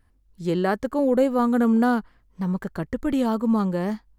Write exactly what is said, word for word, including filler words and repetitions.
எல்லாத்துக்கும் உடை வாங்கணும்னா நமக்கு கட்டுப்படி ஆகுமாங்க?